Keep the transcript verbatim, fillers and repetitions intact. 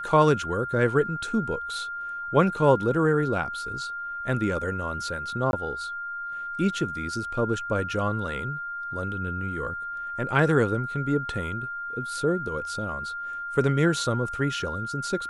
college work, I have written two books, one called Literary Lapses and the other Nonsense Novels. Each of these is published by John Lane, London and New York, and either of them can be obtained, absurd though it sounds, for the mere sum of three shillings and sixpence.